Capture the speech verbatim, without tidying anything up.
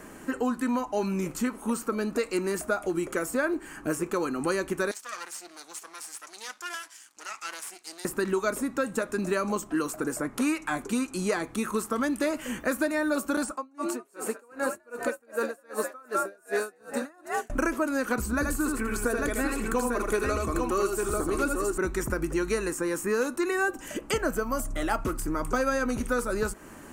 El último Omnichip justamente en esta ubicación. Así que bueno, voy a quitar esto a ver si me gusta más esta miniatura. Bueno, ahora sí, en este lugarcito ya tendríamos los tres aquí, aquí y aquí justamente. Estarían los tres Omnichips. Así que bueno, espero que este video les haya gustado, les haya sido de utilidad. Recuerden dejar su like, suscribirse al canal y compartirlo con todos sus amigos. Espero que esta videoguía les haya sido de utilidad y nos vemos en la próxima. Bye bye amiguitos, adiós.